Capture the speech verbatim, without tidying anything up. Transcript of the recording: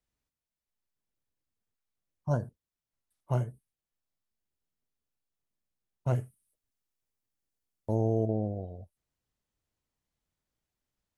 はい。はい。はい。おー。